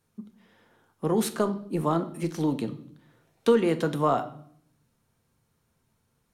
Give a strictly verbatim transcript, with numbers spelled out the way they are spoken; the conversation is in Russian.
Русском Иван Ветлугин. То ли это два